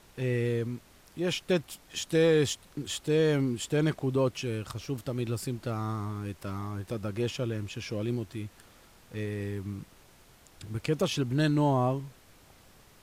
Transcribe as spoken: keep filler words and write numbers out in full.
יש שתי, שתי, שתי, שתי נקודות שחשוב תמיד לשים את, את, את הדגש עליהם ששואלים אותי. בקטע של בני נוער,